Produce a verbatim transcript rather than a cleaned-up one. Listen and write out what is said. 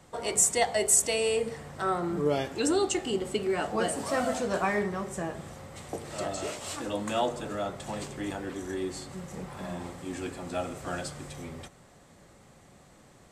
It, st it stayed. Um, right. It was a little tricky to figure out. What's what. the temperature the iron melts at? Uh, it'll melt at around twenty-three hundred degrees, and usually comes out of the furnace between